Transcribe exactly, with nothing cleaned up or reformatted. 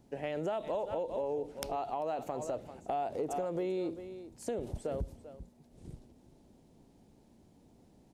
Hands up, oh, oh, oh, uh, all that fun stuff. Uh, it's going to be soon, so.